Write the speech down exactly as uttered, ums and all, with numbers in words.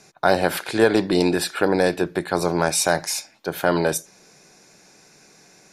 I have clearly been discriminated because of my sex, the feminist